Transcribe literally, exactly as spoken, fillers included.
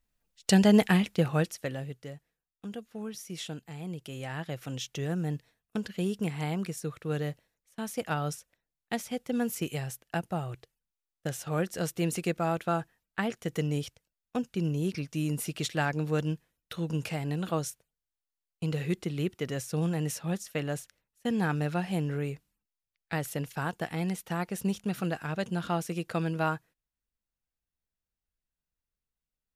stand eine alte Holzfällerhütte, und obwohl sie schon einige Jahre von Stürmen und Regen heimgesucht wurde, sah sie aus, als hätte man sie erst erbaut. Das Holz, aus dem sie gebaut war, alterte nicht, und die Nägel, die in sie geschlagen wurden, trugen keinen Rost. In der Hütte lebte der Sohn eines Holzfällers, sein Name war Henry. Als sein Vater eines Tages nicht mehr von der Arbeit nach Hause gekommen war,